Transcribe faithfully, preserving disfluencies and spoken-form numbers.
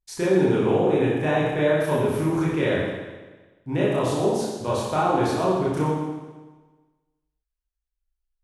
steunde een rol in het tijdperk van de vroege kerk. Net als ons, was Paulus ook betrokken